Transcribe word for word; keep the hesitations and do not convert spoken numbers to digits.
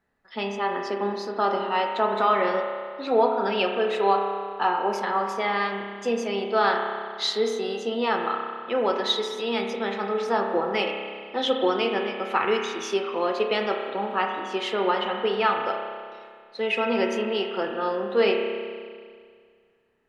看一下哪些公司到底还招不招人。但是我可能也会说，啊、我想要先进行一段实习经验嘛，因为我的实习经验基本上都是在国内，但是国内的那个法律体系和这边的普通法体系是完全不一样的，所以说那个经历可能对